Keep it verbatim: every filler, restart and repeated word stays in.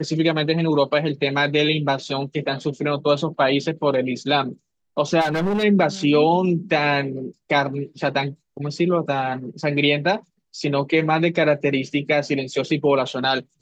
específicamente en Europa, es el tema de la invasión que están sufriendo todos esos países por el Islam. O sea, no es una invasión tan, carn- o sea, tan, ¿cómo decirlo?, tan sangrienta, sino que más de característica silenciosa y poblacional.